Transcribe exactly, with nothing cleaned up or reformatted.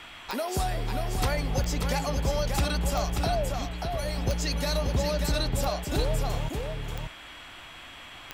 No way, no way. Bring what you got, I'm going to the top. Bring what you got, I'm going to the top.